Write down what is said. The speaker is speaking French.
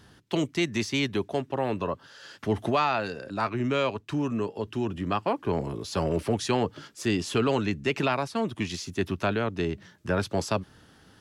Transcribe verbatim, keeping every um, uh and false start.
tenter d'essayer de comprendre pourquoi la rumeur tourne autour du Maroc. C'est en fonction, c'est selon les déclarations que j'ai citées tout à l'heure des, des responsables.